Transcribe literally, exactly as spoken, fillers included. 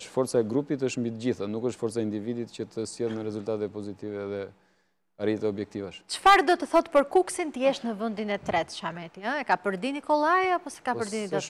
Forca e grupit është mbi të gjitha, nuk është forca e individit që të sjellë në rezultate pozitive dhe arritë objektivash. Çfarë do të thotë për Kuksin të jesh në vendin e tretë, Shameti? E ka përdi Nikolaj apo se ka përdi dot?